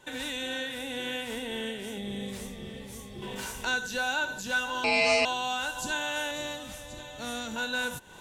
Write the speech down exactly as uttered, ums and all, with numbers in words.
عجب جماعت اهل